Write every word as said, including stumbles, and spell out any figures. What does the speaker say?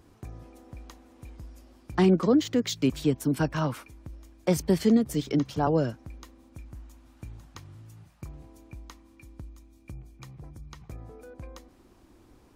Ein Grundstück steht hier zum Verkauf. Es befindet sich in Plaue.